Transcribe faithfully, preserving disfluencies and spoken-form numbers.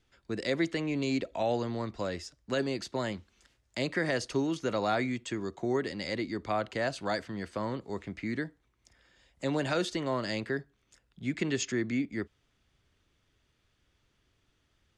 with everything you need all in one place. Let me explain. Anchor has tools that allow you to record and edit your podcast right from your phone or computer. And when hosting on Anchor, you can distribute your